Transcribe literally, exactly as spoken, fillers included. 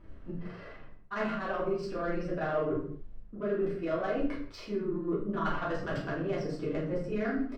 I had all these stories about what it would feel like to not have as much money as a student this year.